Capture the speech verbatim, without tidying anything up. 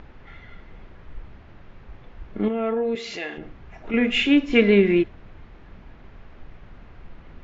Маруся, включи телевизор.